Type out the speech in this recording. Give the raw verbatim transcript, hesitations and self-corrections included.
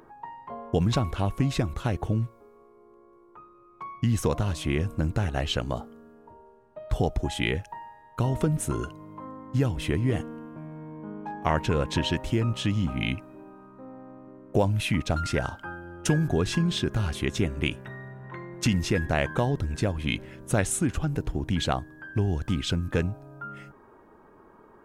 我们让它飞向太空。一所大学能带来什么？拓扑学、高分子、药学院，而这只是天之一隅。光绪章下，中国新式大学建立，近现代高等教育在四川的土地上落地生根。